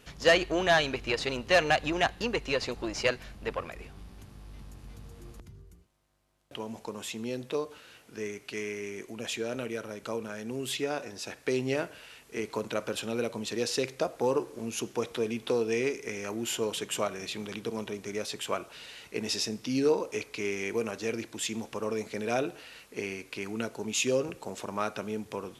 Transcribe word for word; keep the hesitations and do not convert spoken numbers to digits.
Ya hay una investigación interna y una investigación judicial de por medio. Tomamos conocimiento de que una ciudadana habría radicado una denuncia en Saespeña eh, contra personal de la Comisaría Sexta por un supuesto delito de eh, abuso sexual, es decir, un delito contra la integridad sexual. En ese sentido es que, bueno, ayer dispusimos por orden general eh, que una comisión conformada también por